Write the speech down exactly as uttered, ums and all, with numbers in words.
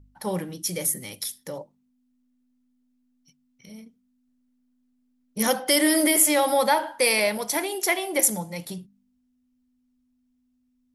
通る道ですね、きっと。えやってるんですよ。もうだって、もうチャリンチャリンですもんね、きっ